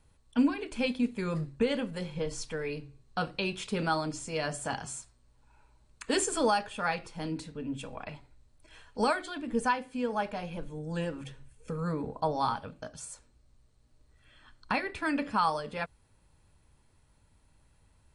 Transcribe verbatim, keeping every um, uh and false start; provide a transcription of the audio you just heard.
I'm going to take you through a bit of the history of H T M L and C S S. This is a lecture I tend to enjoy, largely because I feel like I have lived through a lot of this. I returned to college after